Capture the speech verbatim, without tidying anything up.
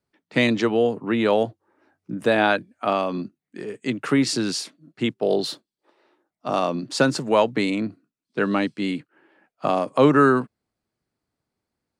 tangible, real, that um, increases people's um, sense of well-being. There might be uh, odor